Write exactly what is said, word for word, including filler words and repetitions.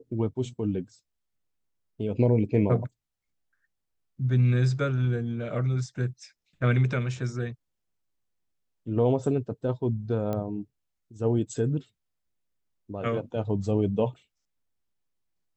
وبوش بول ليجز، يعني بتمرن الاثنين مع طب بعض. بالنسبة للأرنولد سبليت، التمارين بتبقى ماشية ازاي؟ اللي هو مثلا انت بتاخد آم، زاوية صدر، بعد كده اه. بتاخد زاوية ظهر،